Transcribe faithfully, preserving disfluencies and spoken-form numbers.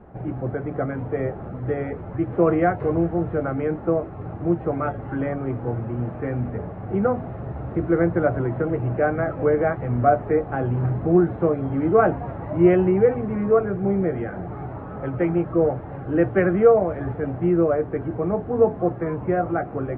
hipotéticamente de Victoria con un funcionamiento mucho más pleno y convincente. Y no, simplemente la selección mexicana juega en base al impulso individual y el nivel individual es muy mediano. El técnico le perdió el sentido a este equipo, no pudo potenciar la colección.